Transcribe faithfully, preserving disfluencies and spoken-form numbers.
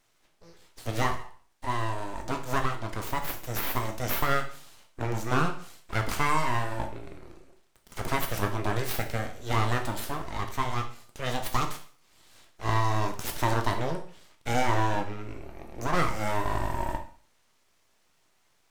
Très bien. Euh, donc voilà, donc en fait, c'était ça, ça le mouvement. Après, euh, après, ce que je raconte dans le livre, c'est qu'il y a l'intention, et après, il y a tous les obstacles euh, qui se présentent à nous. Et euh, voilà, euh,